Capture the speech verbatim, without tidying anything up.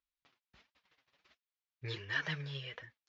Не надо мне это.